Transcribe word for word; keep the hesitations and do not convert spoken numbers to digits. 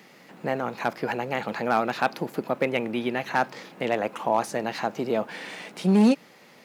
แน่นอนครับคือพนักงานของทางเรานะครับถูกฝึกมาเป็นอย่างดีนะครับในหลายๆคอร์สเลยนะครับทีเดียวทีนี้